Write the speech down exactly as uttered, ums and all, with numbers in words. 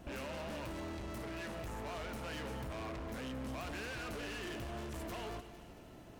Я триумфальною аркой победы стал